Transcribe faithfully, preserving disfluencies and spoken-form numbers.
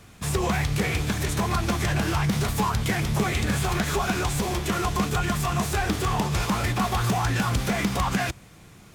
Su es comando que era like the fucking queen. Es lo mejor en lo suyo, lo contrario solo centro. Arriba, abajo, adelante y pa' dentro.